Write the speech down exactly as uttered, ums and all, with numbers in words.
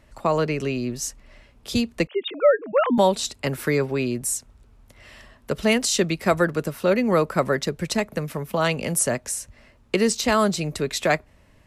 quality leaves. Keep the kitchen garden well mulched and free of weeds. The plants should be covered with a floating row cover to protect them from flying insects. It is challenging to extract